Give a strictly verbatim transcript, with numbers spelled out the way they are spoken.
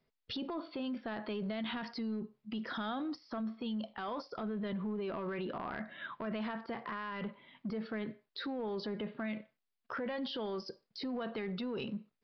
people think that they then have to become something else other than who they already are, or they have to add different tools or different credentials to what they're doing.